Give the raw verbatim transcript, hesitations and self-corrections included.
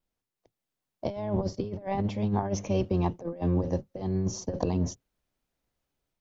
Air was either entering or escaping at the rim with a thin, settling.